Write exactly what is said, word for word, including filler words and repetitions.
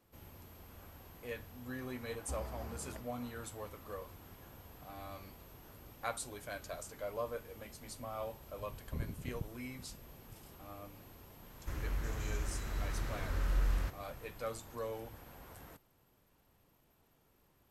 it really made itself home. This is one year's worth of growth. Um, absolutely fantastic. I love it. It makes me smile. I love to come in and feel the leaves. Um, it really is a nice plant. Uh, it does grow